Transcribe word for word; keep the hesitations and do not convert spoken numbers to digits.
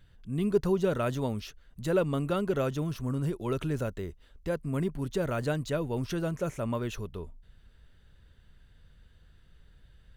निंगथौजा राजवंश, ज्याला मंगांग राजवंश म्हणूनही ओळखले जाते, त्यात मणिपूरच्या राजांच्या वंशजांचा समावेश होतो.